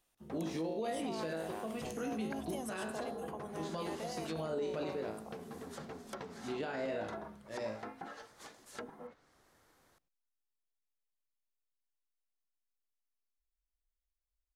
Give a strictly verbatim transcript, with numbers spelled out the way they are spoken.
O jogo é isso, era totalmente proibido. Do nada, os malucos conseguiam uma lei pra liberar. E já era. É.